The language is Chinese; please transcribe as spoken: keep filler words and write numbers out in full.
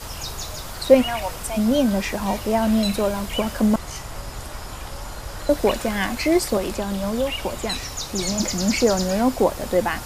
所以呢，我们在念的时候不要念作了 guacamole。果酱啊，之所以叫牛油果酱，里面肯定是有牛油果的，对吧？